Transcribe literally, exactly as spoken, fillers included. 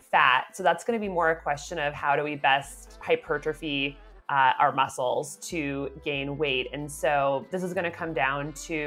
fat. So that's going to be more a question of how do we best hypertrophy uh, our muscles to gain weight. And so this is going to come down to